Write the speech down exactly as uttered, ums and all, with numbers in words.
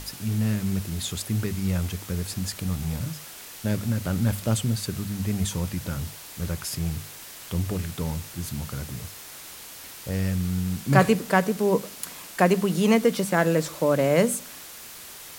είναι με τη σωστή παιδεία και εκπαίδευση της κοινωνίας να, να, να φτάσουμε σε τούτη την ισότητα μεταξύ των πολιτών της δημοκρατίας. Ε, κάτι, με... κάτι, που, κάτι που γίνεται και σε άλλες χώρες,